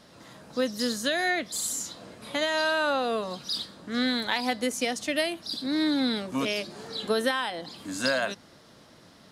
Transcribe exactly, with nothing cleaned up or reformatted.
with desserts. Hello. Mm, I had this yesterday. Mm, okay. Gozal. Gozal.